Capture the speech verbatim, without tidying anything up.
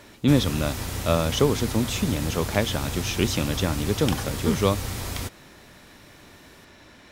因为什么呢？呃，首府市从去年的时候开始啊，就实行了这样的一个政策，就是说。